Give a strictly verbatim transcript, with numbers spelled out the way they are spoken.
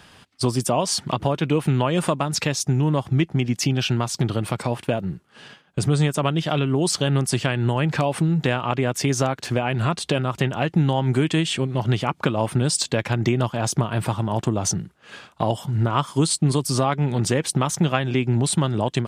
So sieht's aus. Ab heute dürfen neue Verbandskästen nur noch mit medizinischen Masken drin verkauft werden. Es müssen jetzt aber nicht alle losrennen und sich einen neuen kaufen. Der A D A C sagt, wer einen hat, der nach den alten Normen gültig und noch nicht abgelaufen ist, der kann den auch erstmal einfach im Auto lassen. Auch nachrüsten sozusagen und selbst Masken reinlegen muss man laut dem